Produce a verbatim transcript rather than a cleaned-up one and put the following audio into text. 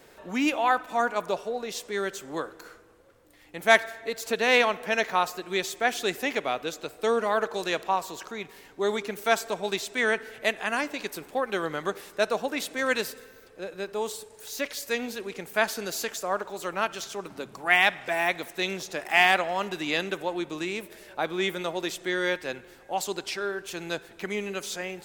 We are part of the Holy Spirit's work. In fact, it's today on Pentecost that we especially think about this, the third article of the Apostles' Creed, where we confess the Holy Spirit. And, and I think it's important to remember that the Holy Spirit is, that those six things that we confess in the sixth articles are not just sort of the grab bag of things to add on to the end of what we believe. I believe in the Holy Spirit and also the church and the communion of saints